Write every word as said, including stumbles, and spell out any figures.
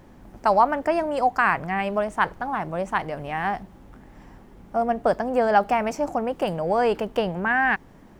แต่ว่ามันก็ยังมีโอกาสไงบริษัทตั้งหลายบริษัทเดี๋ยวนี้เออมันเปิดตั้งเยอะแล้วแกไม่ใช่คนไม่เก่งนะเว้ยแกเก่งมาก